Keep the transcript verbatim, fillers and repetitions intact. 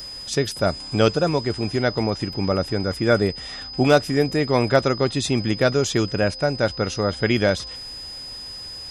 Sexta, no tramo que funciona como circunvalación da cidade. Un accidente con catro coches implicados e outras tantas persoas feridas.